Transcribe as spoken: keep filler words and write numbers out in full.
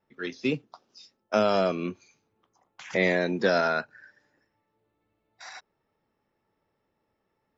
greasy. Um, and, uh,